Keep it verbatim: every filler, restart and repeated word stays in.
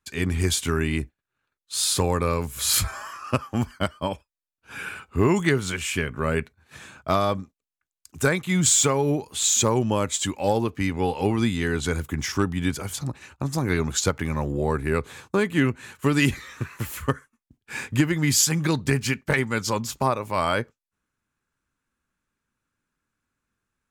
in history, sort of, somehow. Who gives a shit, right? Um, thank you so, so much to all the people over the years that have contributed. I sound like, I don't sound like I'm accepting an award here. Thank you for the for giving me single-digit payments on Spotify.